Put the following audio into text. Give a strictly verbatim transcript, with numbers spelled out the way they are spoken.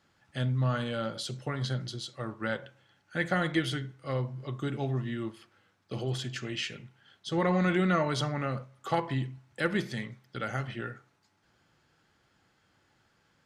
and my uh, supporting sentences are red. And it kind of gives a, a, a good overview of the whole situation. So what I want to do now is I want to copy everything that I have here.